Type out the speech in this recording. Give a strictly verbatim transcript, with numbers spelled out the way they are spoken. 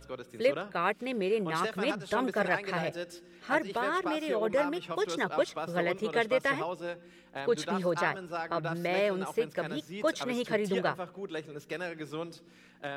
फ्लिपकार्ट ने मेरे नाक में दम कर रखा है। हर बार मेरे ऑर्डर में कुछ न कुछ गलत ही कर देता है। कुछ भी हो जाए, अब मैं उनसे कभी कुछ नहीं खरीदूंगा।